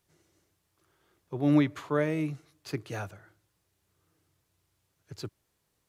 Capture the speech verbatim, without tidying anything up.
But when we pray together, it's a